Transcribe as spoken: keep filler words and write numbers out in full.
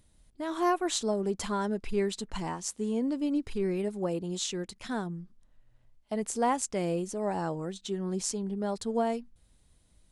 Now, however slowly time appears to pass, the end of any period of waiting is sure to come, and its last days or hours generally seem to melt away.